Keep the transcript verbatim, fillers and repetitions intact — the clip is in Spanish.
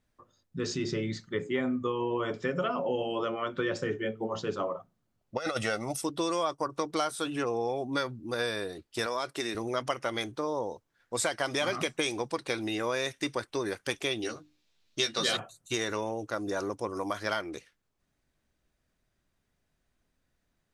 de si seguís creciendo, etcétera, o de momento ya estáis bien como estáis ahora? Bueno, yo en un futuro a corto plazo, yo me, me quiero adquirir un apartamento, o sea, cambiar el que Ajá, tengo, porque el mío es tipo estudio, es pequeño, y entonces ya. quiero cambiarlo por uno más grande.